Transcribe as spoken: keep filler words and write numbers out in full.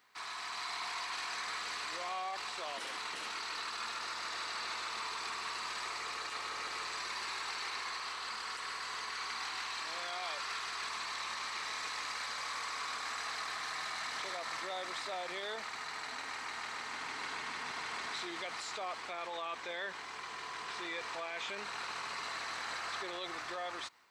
Rock solid. Check out the driver's side here. So you got the stop paddle out there. See it flashing. Let's get a look at the driver's side.